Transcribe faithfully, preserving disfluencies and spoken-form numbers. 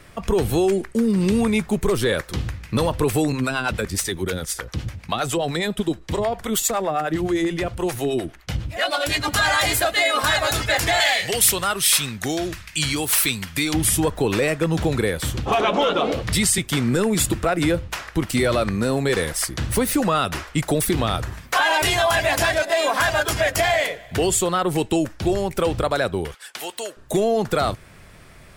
Aprovou um único projeto. Não aprovou nada de segurança. Mas o aumento do próprio salário ele aprovou. Eu não ligo para isso, eu tenho raiva do P T! Bolsonaro xingou e ofendeu sua colega no Congresso. Vagabunda! Disse que não estupraria porque ela não merece. Foi filmado e confirmado. Para mim não é verdade, eu tenho raiva do P T! Bolsonaro votou contra o trabalhador. Votou contra